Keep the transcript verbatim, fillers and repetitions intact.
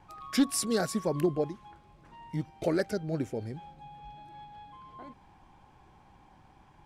treats me as if I'm nobody. You collected money from him? I...